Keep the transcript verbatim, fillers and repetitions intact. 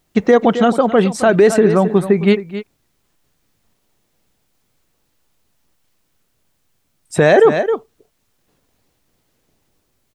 que tenha continuação pra gente saber se eles vão conseguir. Sério? Sério?